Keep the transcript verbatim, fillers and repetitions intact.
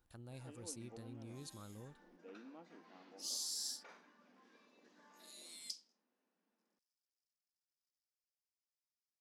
Can they have received any news, my lord?